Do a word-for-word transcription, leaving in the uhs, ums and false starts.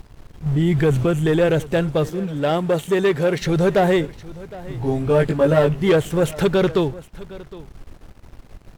मी गजबजलेल्या रस्त्यांपासून लांब असलेले घर शोधत आहे. गोंगाट मला अगदी अस्वस्थ करतो.